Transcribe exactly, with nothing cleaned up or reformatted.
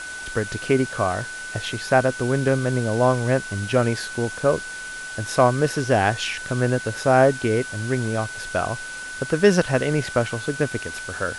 whispered to Katy Carr as she sat at the window mending a long rent in Johnny's school coat, and saw Missus Ashe come in at the side gate and ring the office bell, that the visit had any special significance for her.